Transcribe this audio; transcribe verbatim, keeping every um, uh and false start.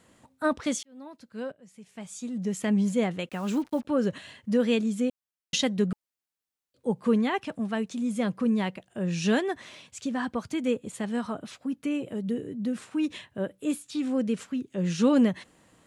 impressionnante que c'est facile de s'amuser avec. Alors, je vous propose de réaliser une brochette de au cognac. On va utiliser un cognac jeune, ce qui va apporter des saveurs fruitées de, de fruits estivaux, des fruits jaunes.